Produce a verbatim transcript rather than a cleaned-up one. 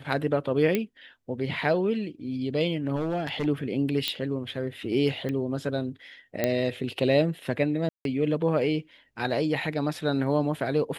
عادي بقى طبيعي، وبيحاول يبين ان هو حلو في الانجليش، حلو مش عارف في ايه، حلو مثلا آه في الكلام. فكان دايما بيقول لابوها ايه على اي حاجه مثلا هو موافق عليه، اوف